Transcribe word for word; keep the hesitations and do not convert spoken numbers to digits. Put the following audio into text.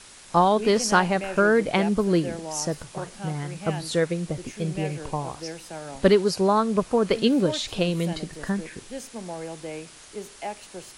"All this I have heard and believed," said the white man, observing that the Indian paused. "But it was long before the English came into the country." This Memorial Day is extra special.